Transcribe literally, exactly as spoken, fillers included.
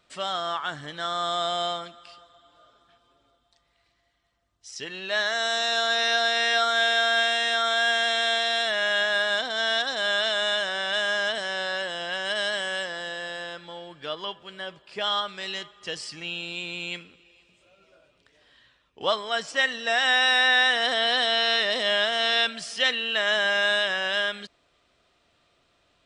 شفاعة هناك سلام وقلبنا بكامل التسليم والله سلام سلام